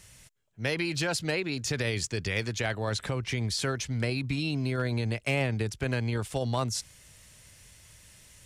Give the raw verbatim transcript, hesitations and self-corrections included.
Maybe, just maybe, today's the day. The Jaguars coaching search may be nearing an end. It's been a near full month